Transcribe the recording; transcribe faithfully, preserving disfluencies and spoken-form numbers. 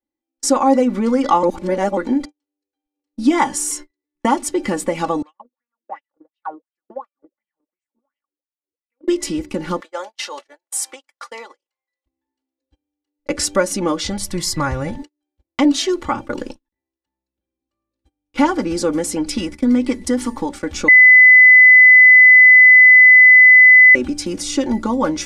So are they really all important? Yes, that's because they have a long Baby teeth can help young children speak clearly, express emotions through smiling, and chew properly. Cavities or missing teeth can make it difficult for children. Baby teeth shouldn't go untreated.